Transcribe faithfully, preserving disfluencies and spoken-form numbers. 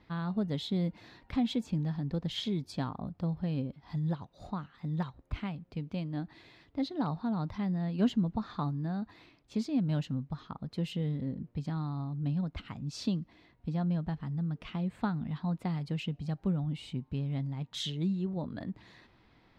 啊，或者是看事情的很多的视角都会很老化很老态，对不对呢？但是老化老态呢有什么不好呢？其实也没有什么不好，就是比较没有弹性，比较没有办法那么开放，然后再来就是比较不容许别人来质疑我们。